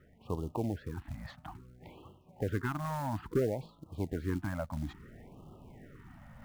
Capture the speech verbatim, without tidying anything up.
sobre cómo se hace esto. José Carlos Cuevas es el presidente de la comisión.